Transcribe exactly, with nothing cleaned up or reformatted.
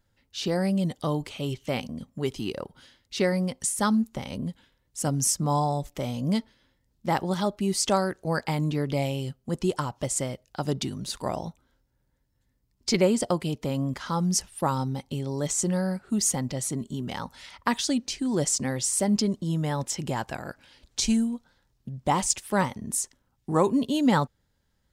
sharing an okay thing with you, sharing something, some small thing that will help you start or end your day with the opposite of a doom scroll. Today's okay thing comes from a listener who sent us an email. Actually, two listeners sent an email together. Two best friends wrote an email.